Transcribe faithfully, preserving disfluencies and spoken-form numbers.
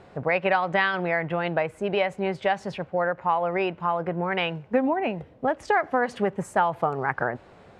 To break it all down, we are joined by C B S News Justice reporter Paula Reed. Paula, good morning. Good morning. Let's start first with the cell phone record.